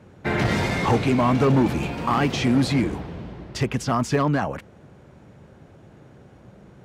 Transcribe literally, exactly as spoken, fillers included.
Pokemon the Movie, I Choose You. Tickets on sale now at